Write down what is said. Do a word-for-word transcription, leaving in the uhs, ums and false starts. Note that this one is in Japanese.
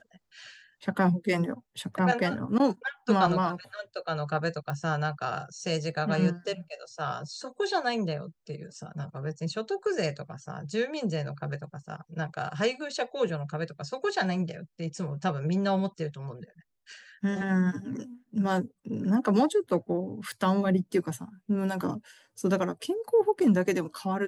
ね。社会保険料、社会保険料の、なんとかの壁、まあまあ、なんとかの壁とかさ、なんか政治家が言ってるうん、けどさ、そこじゃないんだよっていうさ、なんか別に所得税とかさ、住民税の壁とかさ、なんか配偶者控除の壁とかそこじゃないんだよっていつも多分みんな思ってると思うんだよね。うん、まあ、なんかもうちょっとこう、負担割っていうかさ、もうなんか、そう、だから健康保険だけでも変わる